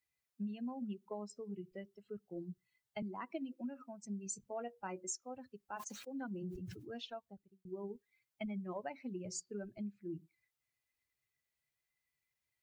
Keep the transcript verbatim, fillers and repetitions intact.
Meemaal Newcastle-roete te voorkom. 'n Lek in die ondergrondse munisipale pyp beskadig die pad se fondament en veroorsaak dat riool in 'n nabygeleë stroom invloei.